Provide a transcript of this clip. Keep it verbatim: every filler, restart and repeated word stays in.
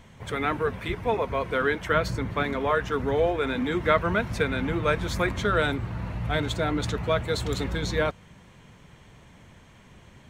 To a number of people about their interest in playing a larger role in a new government and a new legislature, and I understand Mister Plecas was enthusiastic.